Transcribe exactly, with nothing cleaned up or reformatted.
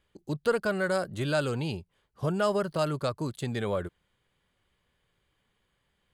ఉత్తర కన్నడ జిల్లాలోని హొన్నావర్ తాలూకాకు చెందినవాడు.